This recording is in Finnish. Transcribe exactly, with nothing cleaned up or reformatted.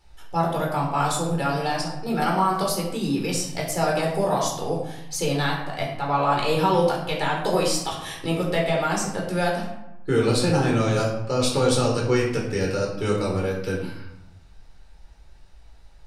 Parturi-kampaajan suhde on yleensä nimenomaan tosi tiivis, että se oikein korostuu siinä, että, että tavallaan ei haluta ketään toista niin kuin tekemään sitä työtä. Kyllä se näin on, ja taas toisaalta kun itse tietää työkavereiden